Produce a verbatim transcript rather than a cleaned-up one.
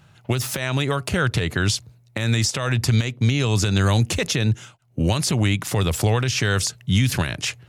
with family or caretakers, and they started to make meals in their own kitchen once a week for the Florida Sheriff's Youth Ranch.